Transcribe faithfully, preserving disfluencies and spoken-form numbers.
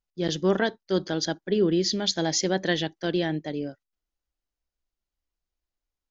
i esborra tots els apriorismes de la seva trajectòria anterior.